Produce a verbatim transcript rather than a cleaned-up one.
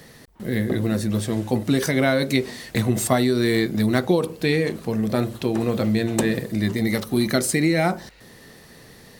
Es una situación compleja, grave, que es un fallo de, de una corte, por lo tanto uno también le, le tiene que adjudicar seriedad.